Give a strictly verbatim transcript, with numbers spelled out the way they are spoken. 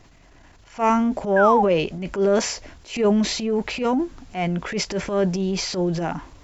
Fang Kuo Wei Nicholas Cheong Siew Keong and Christopher De Souza